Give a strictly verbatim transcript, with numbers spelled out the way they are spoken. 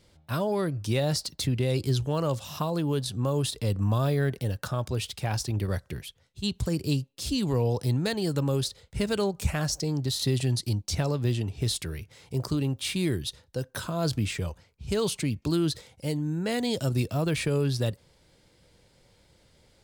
Our guest today is one of Hollywood's most admired and accomplished casting directors. He played a key role in many of the most pivotal casting decisions in television history, including Cheers, The Cosby Show, Hill Street Blues, and many of the other shows that